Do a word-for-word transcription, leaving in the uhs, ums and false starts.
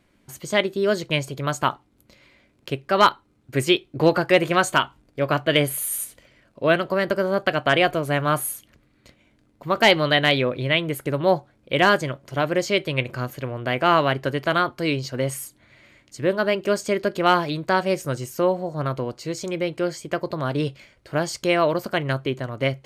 スペシャリティを受験してきました。結果は無事合格できました。よかったです。応援のコメントくださった方ありがとうございます。細かい問題内容言えないんですけども、エラー時のトラブルシューティングに関する問題が割と出たなという印象です。自分が勉強しているときはインターフェースの実装方法などを中心に勉強していたこともあり、トラッシュ系はおろそかになっていたので、